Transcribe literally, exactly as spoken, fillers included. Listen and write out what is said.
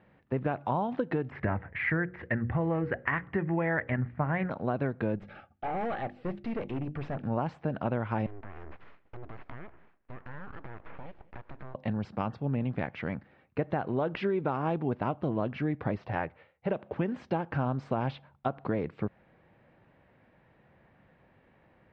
They've got all the good stuff, shirts and polos, activewear, and fine leather goods, all at fifty to eighty percent less than other high-end brands. And responsible manufacturing. Get that luxury vibe without the luxury price tag. Hit up quince dot com slash upgrade for